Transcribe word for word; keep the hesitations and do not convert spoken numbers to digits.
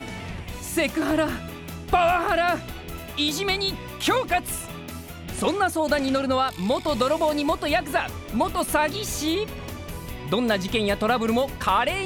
セクハラ、パワハラ、いじめに恐喝。そんな相談に乗るのは元泥棒に元ヤクザ、元詐欺師。どんな事件やトラブルも華麗に